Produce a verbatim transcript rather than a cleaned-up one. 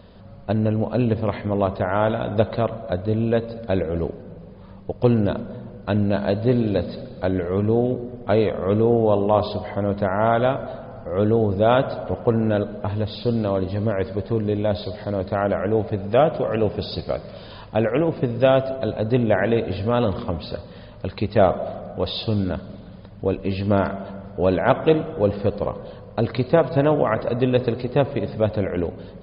أن المؤلف رحمه الله تعالى ذكر أدلة العلو، وقلنا أن أدلة العلو أي علو الله سبحانه وتعالى علو ذات، وقلنا أهل السنة والجماعة يثبتون لله سبحانه وتعالى علو في الذات وعلو في الصفات. العلو في الذات الأدلة عليه إجمالا خمسة: الكتاب والسنة والإجماع والعقل والفطرة. الكتاب تنوعت أدلة الكتاب في إثبات العلو،